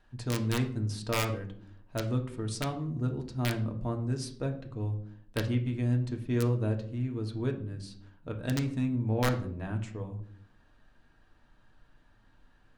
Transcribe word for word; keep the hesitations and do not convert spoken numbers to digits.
until Nathan Stoddard had looked for some little time upon this spectacle that he began to feel that he was witness of anything more than natural.